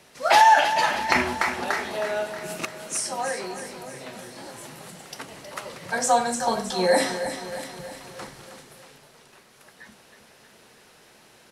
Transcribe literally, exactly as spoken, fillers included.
Sorry. Our song is called Gear.